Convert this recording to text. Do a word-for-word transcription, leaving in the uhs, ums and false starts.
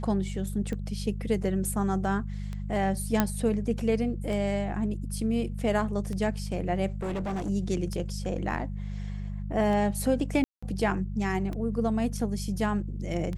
konuşuyorsun. Çok teşekkür ederim sana da. Ee, ya söylediklerin e, hani içimi ferahlatacak şeyler, hep böyle bana iyi gelecek şeyler. Ee, söylediklerini yapacağım. Yani uygulamaya çalışacağım. Ee,